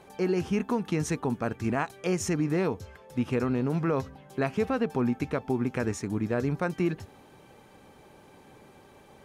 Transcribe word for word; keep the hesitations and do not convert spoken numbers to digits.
elegir con quién se compartirá ese video, dijeron en un blog la jefa de Política Pública de Seguridad Infantil,